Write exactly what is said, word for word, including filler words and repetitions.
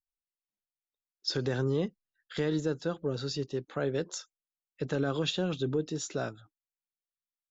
Ce dernier, réalisateur pour la société Private, est à la recherche de beauté slave.